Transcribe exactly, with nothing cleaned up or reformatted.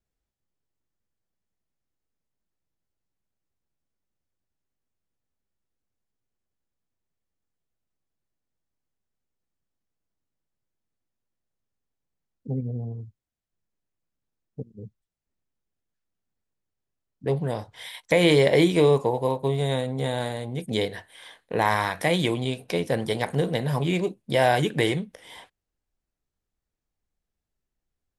Ừ. Đúng rồi, cái ý của của của, của Nh- Nhất về nè, là cái dụ như cái tình trạng ngập nước này nó không dứt giờ dứt điểm,